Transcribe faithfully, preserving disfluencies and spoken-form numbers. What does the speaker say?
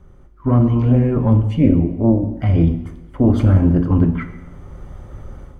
Running low on fuel, all eight force landed on the ground.